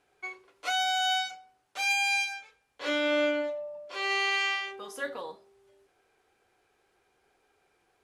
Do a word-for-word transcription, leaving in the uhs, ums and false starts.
Full circle.